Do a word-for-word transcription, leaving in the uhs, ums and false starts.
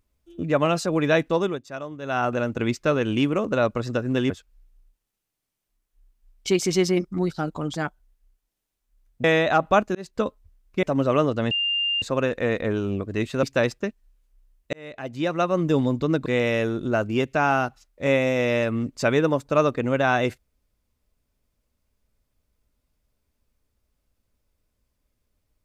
llamaron a la seguridad y todo y lo echaron de la, de la entrevista del libro, de la presentación del libro. Sí, sí, sí, sí, muy hardcore, o sea. Eh, aparte de esto, que estamos hablando también sobre eh, el, lo que te he dicho de esta este, eh, allí hablaban de un montón de que la dieta eh, se había demostrado que no era eficaz.